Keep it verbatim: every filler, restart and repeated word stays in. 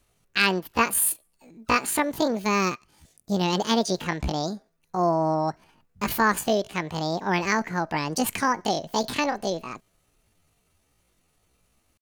And that's that's something that, you know, an energy company or a fast food company or an alcohol brand just can't do. They cannot do that.